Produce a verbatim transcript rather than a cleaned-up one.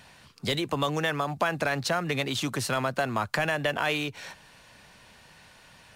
Jadi pembangunan Mampan terancam dengan isu keselamatan makanan dan air.